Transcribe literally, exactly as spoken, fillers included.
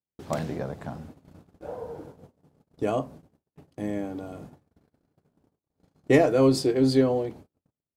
playing together come. Yeah, and uh, yeah, that was it was the only